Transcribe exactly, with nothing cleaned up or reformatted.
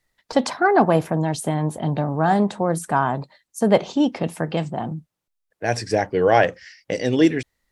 to turn away from their sins and to run towards God so that he could forgive them. That's exactly right. And leaders